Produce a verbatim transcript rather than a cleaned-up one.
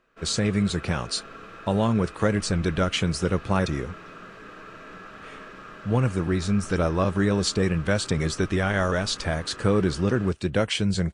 savings accounts, along with credits and deductions that apply to you. One of the reasons that I love real estate investing is that the I R S tax code is littered with deductions and